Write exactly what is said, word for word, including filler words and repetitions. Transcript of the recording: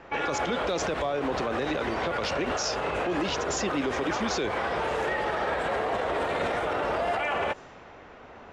Das Glück, dass der Ball Motovanelli an den Körper springt und nicht Cirillo vor die Füße.